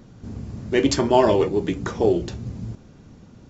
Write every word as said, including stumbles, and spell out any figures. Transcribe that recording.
Maybe tomorrow it will be cold.